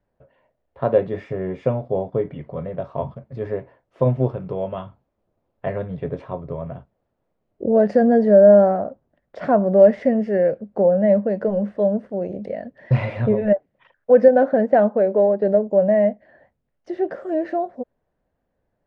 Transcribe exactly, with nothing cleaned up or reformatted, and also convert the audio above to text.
他的就是生活会比国内的好很，就是丰富很多吗？还是说你觉得差不多呢？我真的觉得差不多，甚至国内会更丰富一点，然后因为我真的很想回国。我觉得国内就是课余生活。